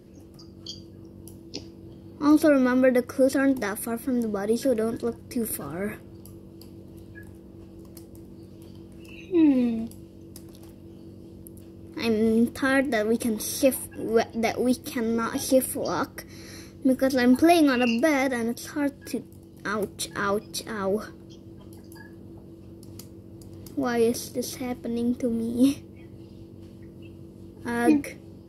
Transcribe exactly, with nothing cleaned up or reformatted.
Also remember, the clues aren't that far from the body, so don't look too far. Hmm. I'm tired that we can shift that we cannot shift walk because I'm playing on a bed and it's hard to. Ouch! Ouch! Ow! Why is this happening to me? Ugh.